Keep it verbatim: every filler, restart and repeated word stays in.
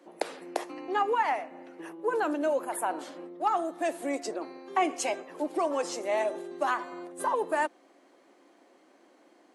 Na where? When I'm no Kasana. Why will pay free to them? And check who promotion eh? Ba. So